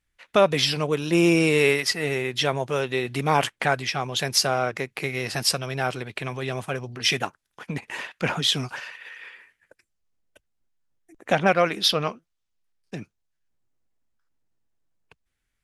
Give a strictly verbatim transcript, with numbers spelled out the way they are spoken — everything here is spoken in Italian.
Poi vabbè, ci sono quelli, eh, diciamo, proprio di, di marca, diciamo, senza, che- che- senza nominarli perché non vogliamo fare pubblicità. Quindi, però ci sono. Carnaroli sono. Sì.